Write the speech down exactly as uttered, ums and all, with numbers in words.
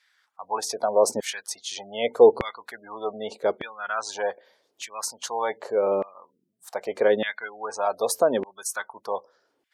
a boli ste tam vlastne všetci. Čiže niekoľko ako keby hudobných kapiel naraz, že či vlastne človek v takej krajine ako je ú es á dostane vôbec takúto